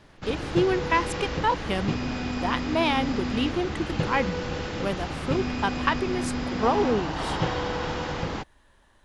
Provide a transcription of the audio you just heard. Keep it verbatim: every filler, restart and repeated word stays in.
If he were asked about him, that man would lead him to the garden where the fruit of happiness grows.